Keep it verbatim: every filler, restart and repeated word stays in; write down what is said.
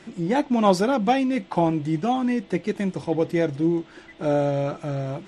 یک مناظره بین کاندیدان تیکت انتخاباتی هر دو